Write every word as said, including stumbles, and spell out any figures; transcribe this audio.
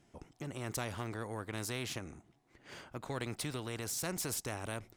an anti-hunger organization. According to the latest census data,